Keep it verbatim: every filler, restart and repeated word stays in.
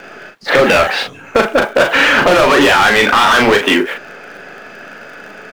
Let's go Ducks. Oh no, but yeah, I mean, I I'm with you.